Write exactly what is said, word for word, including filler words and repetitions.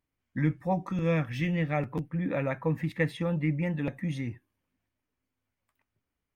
Le procureur général conclut à la confiscation des biens de l'accusé.